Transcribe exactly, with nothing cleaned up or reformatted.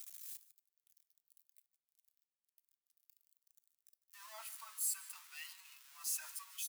Eu acho que pode ser também uma certa